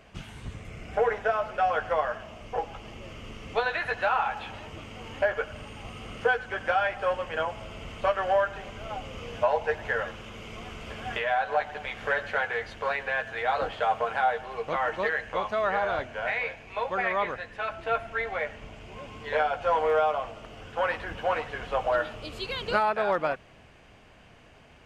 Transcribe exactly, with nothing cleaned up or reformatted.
forty thousand dollar car. Broke. Well, it is a Dodge. Hey, but Fred's a good guy. He told him, you know, it's under warranty. All taken care of. Yeah, I'd like to be Fred trying to explain that to the auto shop on how he blew a car go, steering pump. Go tell her yeah, how to exactly. Hey, Mopac is a tough, tough freeway. Yeah, tell him we were out on twenty-two twenty-two somewhere. Is she gonna do it? No, don't worry about it.